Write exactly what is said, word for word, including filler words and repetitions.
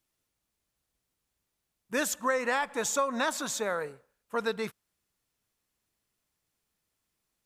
This great act is so necessary for the defense